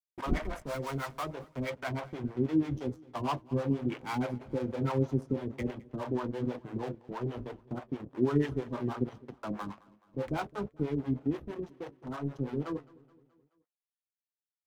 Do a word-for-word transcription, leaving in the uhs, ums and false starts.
Well, like I said, when I saw the text, I had to literally just stop running the ad because then I was just gonna get in trouble and there's like no point of accepting orders if I'm not gonna pick them up. But that's okay. We did finish the challenge a little